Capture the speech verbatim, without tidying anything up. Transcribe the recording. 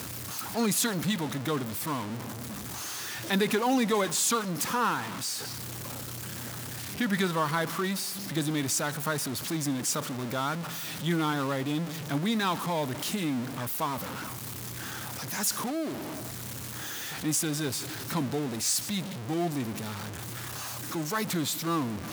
Only certain people could go to the throne. And they could only go at certain times. Here, because of our high priest, because he made a sacrifice that was pleasing and acceptable to God, you and I are right in, and we now call the king our father. Like, that's cool. And he says this, come boldly, speak boldly to God. Go right to his throne.